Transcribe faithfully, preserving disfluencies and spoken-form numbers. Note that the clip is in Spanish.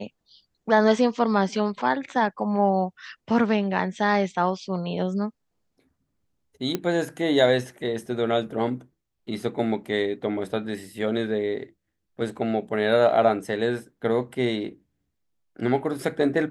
eh, dando esa información falsa como por venganza a Estados Unidos, ¿no? Sí, pues es que ya ves que este Donald Trump hizo como que tomó estas decisiones de, pues como poner a- aranceles, creo que, no me acuerdo exactamente el